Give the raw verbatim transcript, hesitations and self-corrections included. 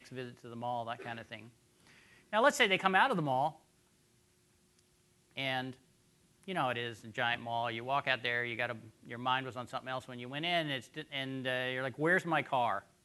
visit to the mall, that kind of thing. Now, let's say they come out of the mall, and you know how it is, a giant mall. You walk out there, you got a, your mind was on something else when you went in, it's, and uh, you're like, where's my car?